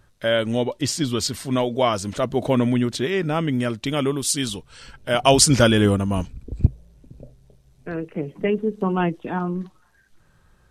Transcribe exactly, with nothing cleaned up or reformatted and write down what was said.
eh ngoba isizwe sifuna ukwazi mhlawumbe ukhona umunye uthi hey nami ngiyalidinga lolu sizo eh awusindlalele yona mama. Okay, thank you so much. Um